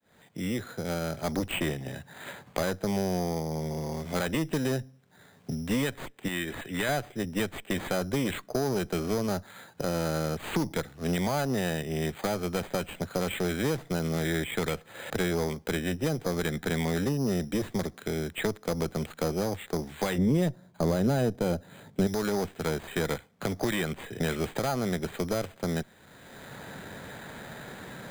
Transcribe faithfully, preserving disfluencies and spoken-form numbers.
и их э, обучение. Поэтому родители, детские ясли, детские сады и школы — это зона э, супер внимания, и фраза достаточно хорошо известная, но ее еще раз привел президент во время прямой линии. Бисмарк э, четко об этом сказал, что в войне, а война — это наиболее острая сфера конкуренции между странами, государствами,